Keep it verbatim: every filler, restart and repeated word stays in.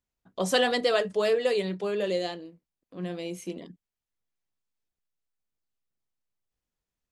¿O solamente va al pueblo y en el pueblo le dan una medicina?